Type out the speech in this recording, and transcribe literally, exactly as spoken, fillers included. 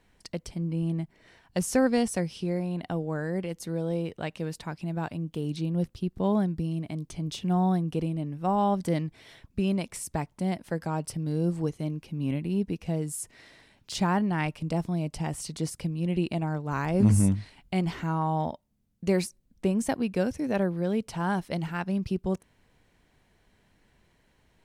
attending a service or hearing a word. It's really, like it was talking about, engaging with people and being intentional and getting involved and being expectant for God to move within community, because Chad and I can definitely attest to just community in our lives mm-hmm. and how there's things that we go through that are really tough, and having people